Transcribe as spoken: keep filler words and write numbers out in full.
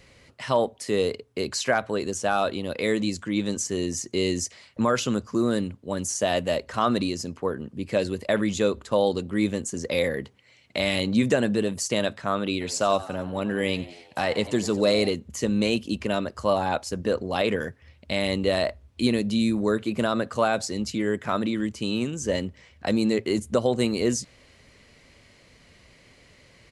help to extrapolate this out, you know, air these grievances is Marshall McLuhan once said that comedy is important because with every joke told, a grievance is aired. And you've done a bit of stand-up comedy yourself, and I'm wondering uh, if there's a way to, to make economic collapse a bit lighter. And, uh, you know, do you work economic collapse into your comedy routines? And I mean, it's, the whole thing is